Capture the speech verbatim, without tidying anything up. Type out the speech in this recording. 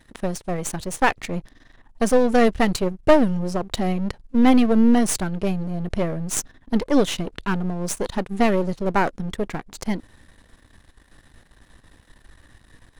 at first very satisfactory, as although plenty of bone was obtained, many were most ungainly in appearance, and ill-shaped animals that had very little about them to attract attention.